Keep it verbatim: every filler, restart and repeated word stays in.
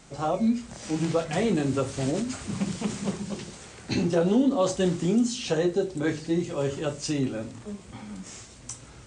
haben und über einen davon, der nun aus dem Dienst scheidet, möchte ich euch erzählen.